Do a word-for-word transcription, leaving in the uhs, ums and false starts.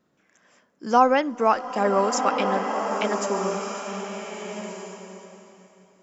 Lauren bought Gyros for Anatole